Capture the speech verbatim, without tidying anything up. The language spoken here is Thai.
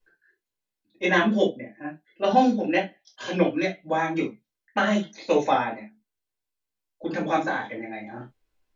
ไอ้น้ำหกเนี่ยฮะแล้วห้องผมเนี่ยขนมเนี่ยวางอยู่ใต้โซฟาเนี่ย คุณทำความสะอาดกันยังไงฮะ